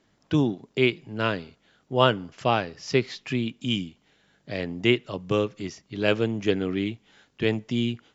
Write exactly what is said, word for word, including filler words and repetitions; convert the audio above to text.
two eight nine one five six three E and date of birth is eleven January twenty